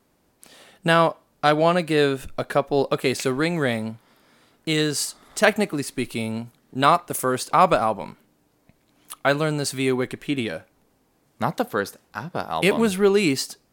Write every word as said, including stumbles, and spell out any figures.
Now, I want to give a couple... Okay, so Ring Ring is, technically speaking, not the first ABBA album. I learned this via Wikipedia. Not the first ABBA album? It was released